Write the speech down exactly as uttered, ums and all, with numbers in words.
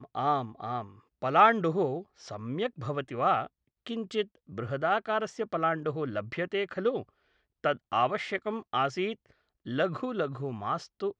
आम् आम् पलाण्डुः सम्यक् भवति वा किञ्चित् बृहदाकारस्य पलाण्डुः लभ्यते खलु तद् आवश्यकम् आसीत् लघु लघु मास्तु